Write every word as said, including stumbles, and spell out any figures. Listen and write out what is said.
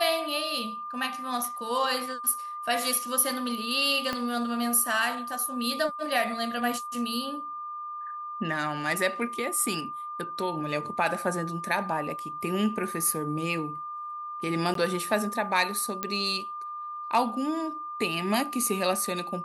bem, e aí? Como é que vão as coisas? Faz dias que você não me liga, não me manda uma mensagem, tá sumida, mulher, não lembra mais de mim. Não, mas é porque assim, eu tô, mulher, ocupada fazendo um trabalho aqui. Tem um professor meu, que ele mandou a gente fazer um trabalho sobre algum tema que se relacione com